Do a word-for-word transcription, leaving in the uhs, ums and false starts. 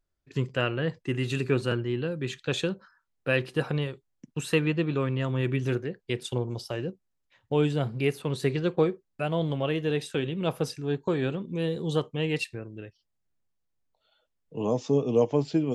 driplinglerle, delicilik özelliğiyle Beşiktaş'ı belki de hani bu seviyede bile oynayamayabilirdi Gedson olmasaydı. O yüzden Gedson'u sekize koyup ben on numarayı direkt söyleyeyim. Rafa Silva'yı koyuyorum ve uzatmaya geçmiyorum direkt. Rafa, Rafa Silva